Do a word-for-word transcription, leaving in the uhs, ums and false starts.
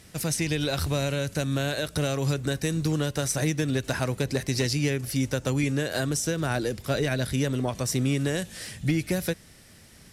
تفاصيل الأخبار. تم إقرار هدنة دون تصعيد للتحركات الاحتجاجية في تطاوين أمس مع الإبقاء على خيام المعتصمين بكافة